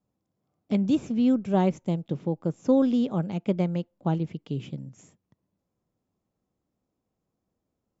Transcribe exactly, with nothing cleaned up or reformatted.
and this view drives them to focus solely on academic qualifications